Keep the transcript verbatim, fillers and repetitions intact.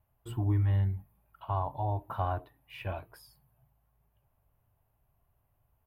Those women are all card sharks.